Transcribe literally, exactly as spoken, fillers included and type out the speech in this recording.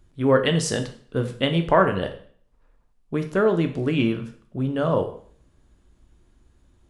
You are innocent of any part in it. We thoroughly believe we know.